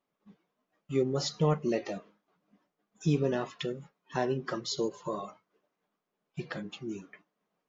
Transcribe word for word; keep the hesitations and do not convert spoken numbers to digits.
You must not let up, even after having come so far, he continued.